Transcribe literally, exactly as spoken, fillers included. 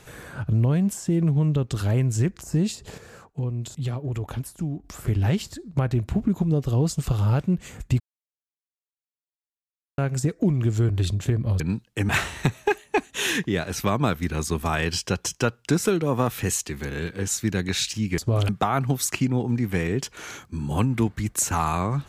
neunzehnhundertdreiundsiebzig. Und ja, Odo, kannst du vielleicht mal dem Publikum da draußen verraten, wie einen sehr ungewöhnlichen Film aus? Im Ja, es war mal wieder soweit. Das, das Düsseldorfer Festival ist wieder gestiegen. Bahnhofskino um die Welt. Mondo Bizarre